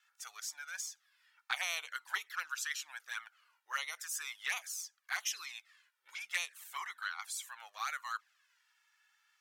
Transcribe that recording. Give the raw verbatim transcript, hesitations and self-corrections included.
to listen to this. I had a great conversation with them where I got to say, yes, actually, we get photographs from a lot of our